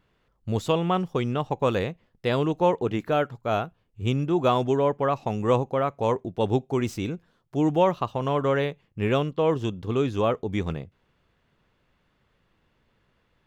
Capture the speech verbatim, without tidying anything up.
মুছলমান সৈন্যসকলে তেওঁলোকৰ অধিকাৰ থকা হিন্দু গাঁওবোৰৰ পৰা সংগ্ৰহ কৰা কৰ উপভোগ কৰিছিল, পূৰ্বৰ শাসনৰ দৰে নিৰন্তৰ যুদ্ধলৈ যোৱাৰ অবিহনে।